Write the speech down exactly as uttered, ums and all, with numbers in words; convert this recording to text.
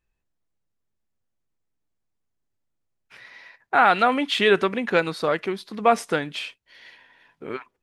Ah, não, mentira, tô brincando só, é que eu estudo bastante.